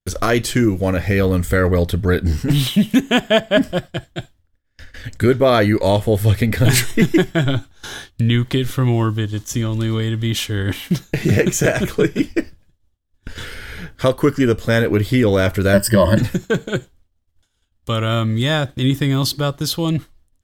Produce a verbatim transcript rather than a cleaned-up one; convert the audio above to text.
Because I, too, want to hail and farewell to Britain. Goodbye, you awful fucking country. Nuke it from orbit. It's the only way to be sure. Yeah, exactly. How quickly the planet would heal after that's gone. But, um, yeah, anything else about this one?